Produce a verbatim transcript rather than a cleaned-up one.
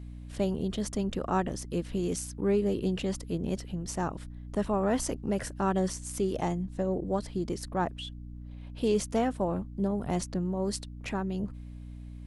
thing interesting to others if he is really interested in it himself. The thoracic makes others see and feel what he describes. He is therefore known as the most charming.